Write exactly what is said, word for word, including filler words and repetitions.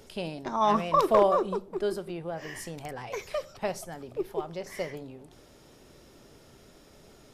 King. Oh. I mean, for those of you who haven't seen her like personally before, I'm just telling you.